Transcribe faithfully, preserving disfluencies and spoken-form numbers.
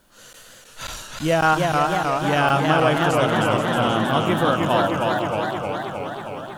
Yeah, yeah, yeah, yeah. yeah, yeah. My wife just left. Um, I'll give her a call.